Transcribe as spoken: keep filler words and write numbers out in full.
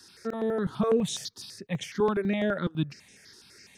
host extraordinaire of the